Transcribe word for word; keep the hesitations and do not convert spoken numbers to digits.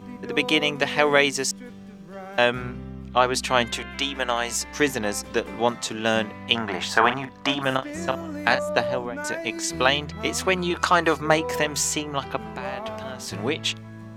at the beginning, the Hellraiser, um, I was trying to demonize prisoners that want to learn English. So when you demonize someone, as the Hellraiser explained, it's when you kind of make them seem like a bad person, which